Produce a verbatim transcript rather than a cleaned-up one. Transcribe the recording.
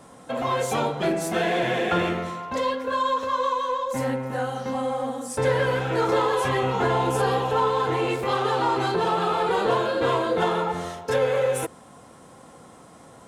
Voice open sleigh. Deck the halls, deck the halls, deck the halls with bells of holly. Fa la la la la la la la.